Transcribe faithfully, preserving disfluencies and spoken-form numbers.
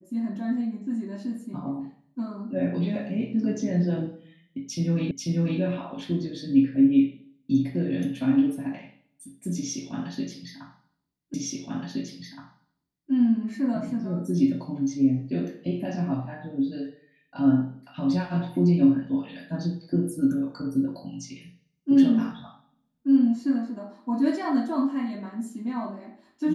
心很专心于自己的事情。哦，嗯。对，我觉得，诶，这个健身其中一其中一个好处就是你可以一个人专注在自自己喜欢的事情上，自己喜欢的事情上。嗯，是的是的。就有自己的空间，就诶，大家好像就是，呃，好像附近有很多人，但是各自都有各自的空间，不受打嗯。扰。嗯，是的是的，我觉得这样的状态也蛮奇妙的诶。就